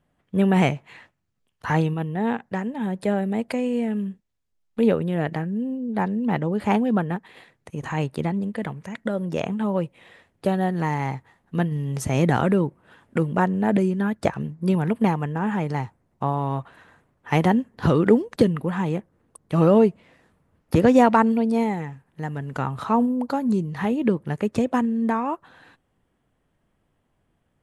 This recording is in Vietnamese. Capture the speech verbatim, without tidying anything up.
Nhưng mà hè, thầy mình á đánh hả, chơi mấy cái um, ví dụ như là đánh đánh mà đối kháng với mình á, thì thầy chỉ đánh những cái động tác đơn giản thôi, cho nên là mình sẽ đỡ được. Đường banh nó đi nó chậm, nhưng mà lúc nào mình nói thầy là ờ hãy đánh thử đúng trình của thầy á, trời ơi, chỉ có giao banh thôi nha là mình còn không có nhìn thấy được là cái trái banh đó.